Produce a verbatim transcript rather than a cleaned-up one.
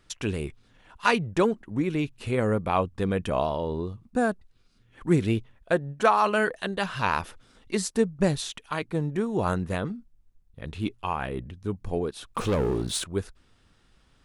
Honestly, I don't really care about them at all, but really a dollar and a half is the best I can do on them." And he eyed the poet's clothes with